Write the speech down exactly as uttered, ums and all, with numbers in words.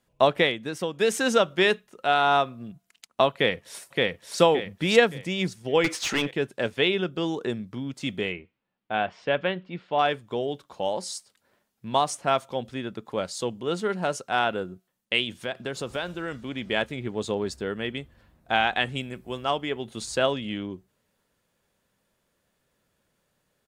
Okay, this, so this is a bit... Um, okay, okay. So, okay. B F D okay. Void Trinket available in Booty Bay. Uh, seventy-five gold cost. Must have completed the quest. So, Blizzard has added a... There's a vendor in Booty Bay. I think he was always there, maybe. Uh, and he will now be able to sell you...